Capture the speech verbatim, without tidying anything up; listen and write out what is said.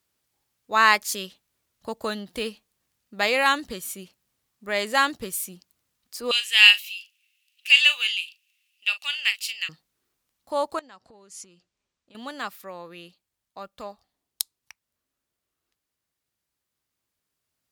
waakye, kokonte, bayerɛ ampesi, borɔdze ampesi, tuwo zafi, kelewele, dɔkon na kyenam, kooko na koose, emu na frɔwee, ɔtɔ.